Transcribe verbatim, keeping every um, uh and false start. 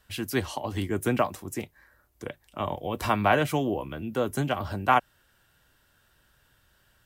是最好的一个增长途径。对，呃，我坦白的说，我们的增长很大